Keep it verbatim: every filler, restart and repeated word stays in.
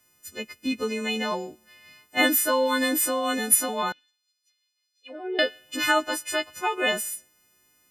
like people you may know, and so on and so on and so on. You want to help us track progress.